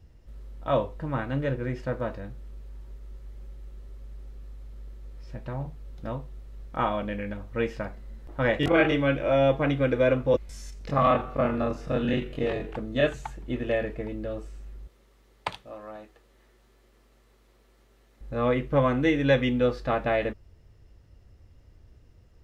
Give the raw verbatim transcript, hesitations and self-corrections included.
Oh, come on, I'm getting a restart button. Settle? No? Oh, no, no, no. Restart. Okay. இப்போ நீ பண்ணி கொண்டு வரும்போது start பண்ண சொல்லி கேட்கும். எஸ், இதில் இருக்கு விண்டோஸ். ஆல்ரைட். இப்போ வந்து இதில் விண்டோஸ் ஸ்டார்ட் ஆகிடும்.